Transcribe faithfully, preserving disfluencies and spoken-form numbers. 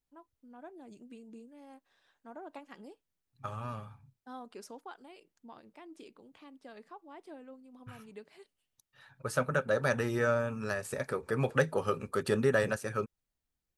nó nó rất là diễn biến biến ra, nó rất là căng thẳng ấy. Ờ. Ờ, kiểu số phận ấy, mọi các anh chị cũng than trời khóc quá trời luôn nhưng mà không làm gì được hết. Ủa xong cái đợt đấy bà đi ờ, là sẽ kiểu cái mục đích của hưởng của chuyến đi đấy nó sẽ hướng